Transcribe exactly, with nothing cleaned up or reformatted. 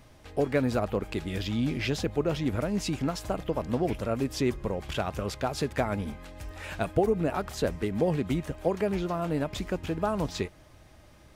Organizátorky věří, že se podaří v Hranicích nastartovat novou tradici pro přátelská setkání. Podobné akce by mohly být organizovány například před Vánoci.